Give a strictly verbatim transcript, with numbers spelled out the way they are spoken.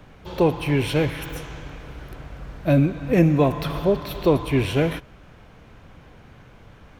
tot je zegt en in wat God tot je zegt,